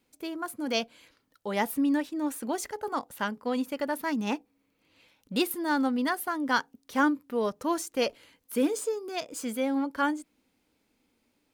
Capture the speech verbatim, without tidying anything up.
していますので、お休みの日の過ごし方の参考にしてくださいね。リスナーの皆さんがキャンプを通して全身で自然を感じ